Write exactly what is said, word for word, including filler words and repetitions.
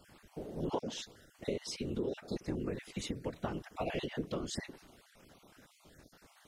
Q dos, eh, sin duda que este es un beneficio importante para ella. Entonces,